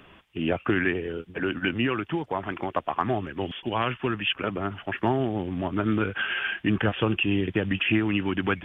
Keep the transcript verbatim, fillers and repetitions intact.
Il n'y a que les, le, le meilleur le tour, quoi, en fin de compte, apparemment. Mais bon, courage pour le Beach Club. Hein. Franchement, moi-même, une personne qui était habituée au niveau des boîtes